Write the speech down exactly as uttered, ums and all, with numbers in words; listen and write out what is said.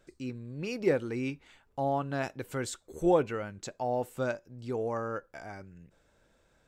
immediately on uh, the first quadrant of uh, your um,